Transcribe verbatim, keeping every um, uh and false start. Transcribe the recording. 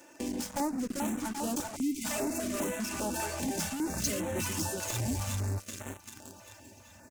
All the time across each house about this property, please check the description.